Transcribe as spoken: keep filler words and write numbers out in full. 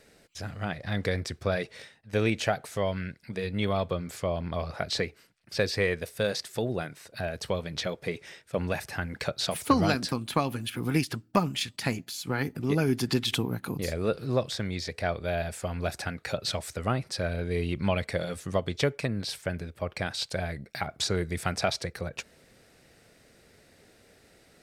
Is that right? I'm going to play the lead track from the new album from, oh, actually, it says here the first full-length uh, twelve-inch L P from Left Hand Cuts Off the Right. Full-length on twelve-inch, but released a bunch of tapes, right? And loads yeah. of digital records. Yeah, l- lots of music out there from Left Hand Cuts Off the Right, uh, the moniker of Robbie Judkins, friend of the podcast. Uh, absolutely fantastic collection.